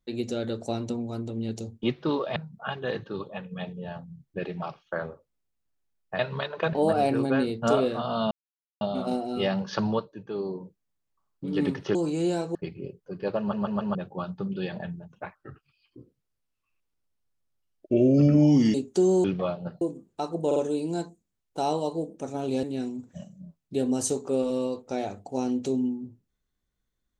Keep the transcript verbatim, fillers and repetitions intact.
Kayak gitu ada kuantum-kuantumnya tuh. Itu ada itu Ant-Man yang dari Marvel. Ant-Man kan oh, Ant-Man itu, kan, itu uh, ya. Uh, uh, uh, yang semut itu hmm. jadi kecil. Oh iya iya aku. Kayak gitu. Dia kan man-man-man ada kuantum tuh yang Ant-Man terakhir. Oh, itu banget. Aku, aku baru ingat tahu aku pernah lihat yang dia masuk ke kayak kuantum